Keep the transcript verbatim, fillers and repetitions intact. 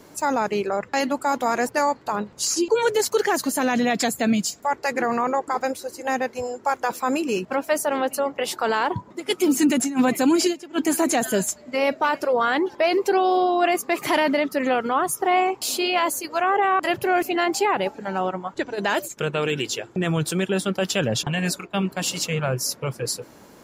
salariilor. Educatoare de opt ani. Și cum vă descurcați cu salariile acestea mici? Foarte greu, noroc că avem susținere din partea familiei. Profesor învățământ preșcolar. De cât timp sunteți în învățământ și de ce protestați astăzi? De patru ani, pentru respectarea drepturilor noastre și asigurarea drepturilor financiare până la urmă. Ce predați? Predau religia. Nemulțumirile sunt aceleași. Ne descurcăm ca și ceilalți profesori.